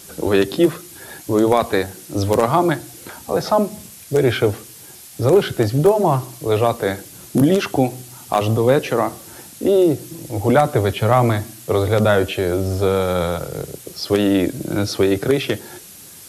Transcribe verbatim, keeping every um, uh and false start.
вояків, воювати з ворогами, але сам вирішив залишитись вдома, лежати у ліжку аж до вечора і гуляти вечорами, розглядаючи з своєї, своєї криші